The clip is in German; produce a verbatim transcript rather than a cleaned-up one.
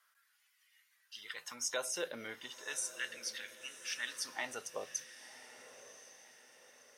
Die Rettungsgasse ermöglicht es Rettungskräften, schnell zum Einsatzort zu kommen.